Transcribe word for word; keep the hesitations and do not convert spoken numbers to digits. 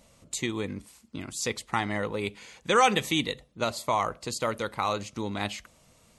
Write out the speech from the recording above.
two and you know six primarily. They're undefeated thus far to start their college dual match